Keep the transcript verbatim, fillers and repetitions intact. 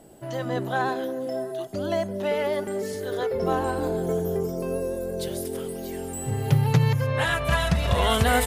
De mes bras, toutes les peines se réparent. Just found you. On a